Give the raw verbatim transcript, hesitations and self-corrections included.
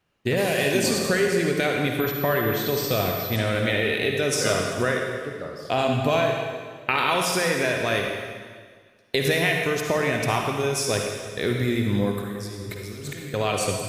Yeah, this is crazy without any first party, which still sucks. You know what I mean? It, it does suck, right? It does. Um, but I'll say that, like, if they had first party on top of this, like, it would be even more crazy because there's going to be a lot of stuff